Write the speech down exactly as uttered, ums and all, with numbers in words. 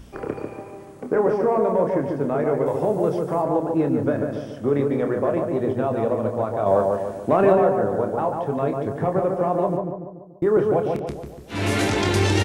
There were strong emotions tonight over the homeless problem in Venice. Good evening, everybody. It is now the eleven o'clock hour. Lonnie Lardner went out tonight to cover the problem. Here is what she...